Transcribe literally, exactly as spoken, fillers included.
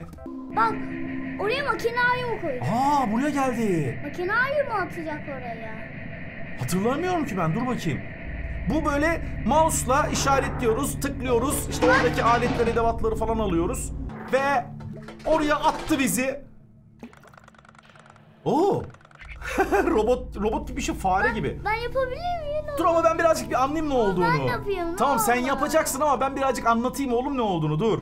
Bak oraya makine ayımı koyacağım. Aa buraya geldi. Makine ayımı atacak oraya. Hatırlamıyorum ki ben, dur bakayım. Bu böyle mouse'la işaretliyoruz, tıklıyoruz. İşte oradaki aletleri, edevatları falan alıyoruz. Ve oraya attı bizi. Oo. robot robot gibi bir şey, fare ben, gibi. Ben yapabilir miyim? Dur ama ben birazcık bir anlayayım ne olduğunu. Ben yapayım. Tamam sen yapacaksın ama ben birazcık anlatayım oğlum ne olduğunu, dur.